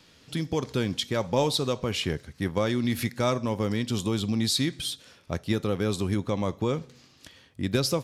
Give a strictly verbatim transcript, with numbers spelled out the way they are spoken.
muito importante, que é a Balsa da Pacheca, que vai unificar novamente os dois municípios, aqui através do rio Camaquã, e desta